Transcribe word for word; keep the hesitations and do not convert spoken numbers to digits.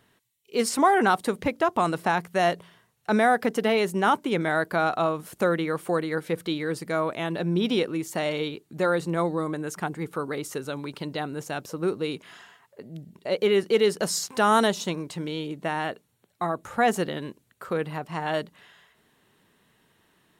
is smart enough to have picked up on the fact that America today is not the America of thirty or forty or fifty years ago and immediately say there is no room in this country for racism. We condemn this absolutely. It is it is astonishing to me that our president could have had